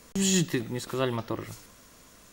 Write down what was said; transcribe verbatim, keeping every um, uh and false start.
Ты не сказали мотор же.